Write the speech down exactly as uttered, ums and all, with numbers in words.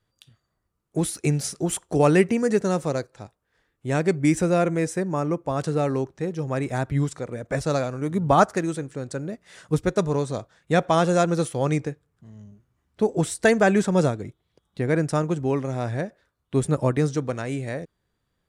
उस इंस उस क्वालिटी में जितना फ़र्क था, यहाँ के बीस हज़ार में से मान लो पाँच हज़ार लोग थे जो हमारी ऐप यूज़ कर रहे हैं, पैसा लगाने क्योंकि बात करी उस इन्फ्लुएंसर ने, उस पर तब भरोसा। यहाँ पाँच हज़ार में से सौ नहीं थे। तो उस टाइम वैल्यू समझ आ गई कि अगर इंसान कुछ बोल रहा है तो उसने ऑडियंस जो बनाई है